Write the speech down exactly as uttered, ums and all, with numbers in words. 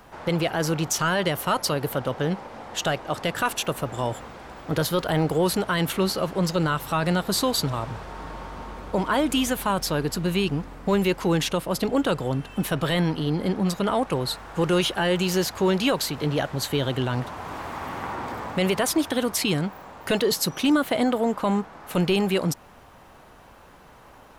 Wenn wir also die Zahl der Fahrzeuge verdoppeln, steigt auch der Kraftstoffverbrauch. Und das wird einen großen Einfluss auf unsere Nachfrage nach Ressourcen haben. Um all diese Fahrzeuge zu bewegen, holen wir Kohlenstoff aus dem Untergrund und verbrennen ihn in unseren Autos, wodurch all dieses Kohlendioxid in die Atmosphäre gelangt. Wenn wir das nicht reduzieren, könnte es zu Klimaveränderungen kommen, von denen wir uns